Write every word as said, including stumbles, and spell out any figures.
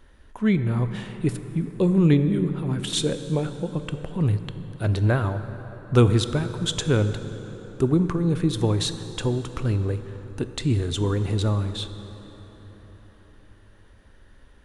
Green now, if you only knew how I've set my heart upon it. And now, though his back was turned, the whimpering of his voice told plainly that tears were in his eyes.